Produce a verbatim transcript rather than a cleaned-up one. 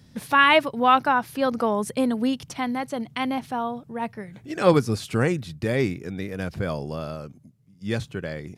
Five walk-off field goals in Week ten. That's an N F L record. You know, it was a strange day in the N F L uh, yesterday.